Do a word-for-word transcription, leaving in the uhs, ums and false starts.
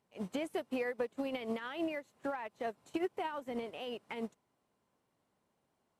disappeared between a nine-year stretch of two thousand eight and